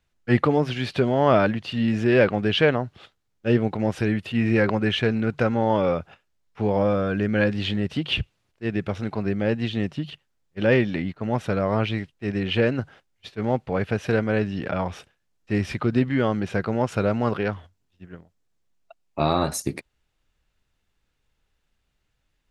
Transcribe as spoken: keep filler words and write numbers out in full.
Mais ils commencent justement à l'utiliser à grande échelle, hein. Là, ils vont commencer à l'utiliser à grande échelle, notamment euh, pour euh, les maladies génétiques. Il y a des personnes qui ont des maladies génétiques. Et là, ils, ils commencent à leur injecter des gènes, justement, pour effacer la maladie. Alors, c'est c'est qu'au début, hein, mais ça commence à l'amoindrir, visiblement. Ah, c'est